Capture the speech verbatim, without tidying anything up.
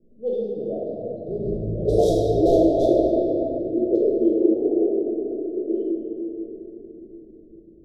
What is the object? What is the